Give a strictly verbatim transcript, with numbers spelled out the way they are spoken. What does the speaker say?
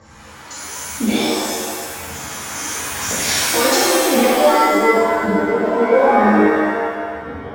Очень интересная книга.